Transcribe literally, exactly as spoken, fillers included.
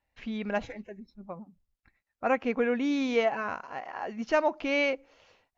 Film, la scienza di Guarda che quello lì, eh, ha- ha- diciamo che